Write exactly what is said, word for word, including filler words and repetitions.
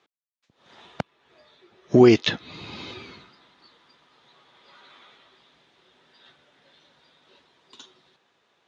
Vuit.